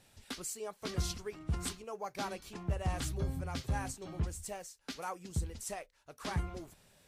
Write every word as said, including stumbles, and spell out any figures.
But see, I'm from the street, so you know I gotta keep that ass moving. I passed numerous tests without using the tech, a crack move.